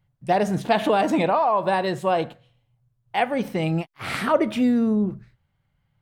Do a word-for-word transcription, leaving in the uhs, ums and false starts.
that isn't specializing at all. That is like everything. How did you